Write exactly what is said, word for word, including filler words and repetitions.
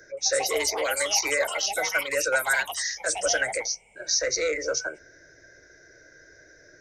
segells, igualment si les famílies ho demanen, es posen aquests segells o se'n